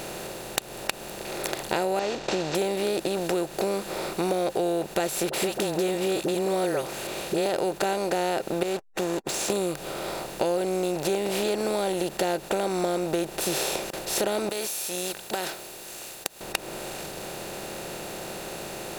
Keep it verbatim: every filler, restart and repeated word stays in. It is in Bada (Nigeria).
Awai pigevi ibueku mo o Pacifique gevi inuolo ye okanga betu sim o nigevi enualika klama beti sram besi kpa